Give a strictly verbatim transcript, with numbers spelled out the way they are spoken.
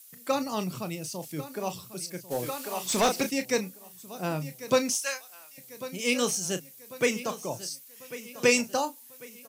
kan aangaan nie, is sal vir jou krag beskikbaar. So wat beteken uh, Pinkster? In Engels is dit Pentecost. Penta